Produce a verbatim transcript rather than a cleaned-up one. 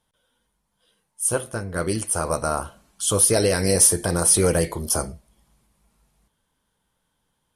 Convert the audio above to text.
Zertan gabiltza, bada, sozialean ez eta nazio-eraikuntzan?